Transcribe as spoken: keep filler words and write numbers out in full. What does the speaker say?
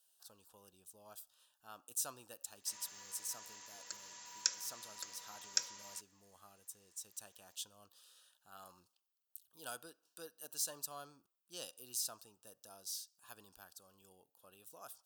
on your quality of life. Um, it's something that takes experience. It's something that, you know, sometimes it's hard to recognise, even more harder to, to take action on. Um, you know, but, but at the same time, yeah, it is something that does have an impact on your quality of life.